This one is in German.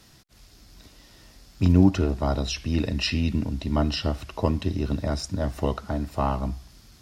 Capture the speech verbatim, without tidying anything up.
Minute war das Spiel entschieden und die Mannschaft konnte ihren ersten Erfolg einfahren.